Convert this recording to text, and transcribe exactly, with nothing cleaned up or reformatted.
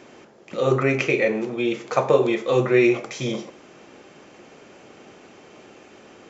Earl Grey cake and with coupled with Earl Grey tea.